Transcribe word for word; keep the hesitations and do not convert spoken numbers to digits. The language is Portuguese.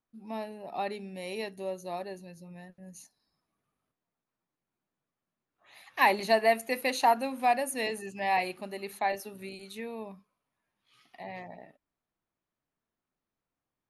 Uma hora e meia, duas horas, mais ou menos. Ah, ele já deve ter fechado várias vezes, né? Aí quando ele faz o vídeo.